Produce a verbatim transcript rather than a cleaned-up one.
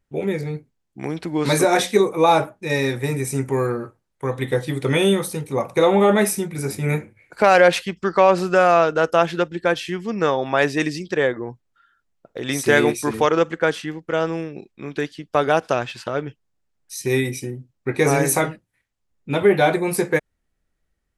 Bom mesmo, hein? Muito Mas eu gostoso. acho que lá é, vende assim por, por aplicativo também, ou você tem que ir lá? Porque lá é um lugar mais simples assim, né? Cara, acho que por causa da, da taxa do aplicativo, não, mas eles entregam. Eles entregam Sei, por sei. fora do aplicativo pra não, não ter que pagar a taxa, sabe? Sei, sei. Porque às vezes, Mas, sabe, na verdade, quando você pega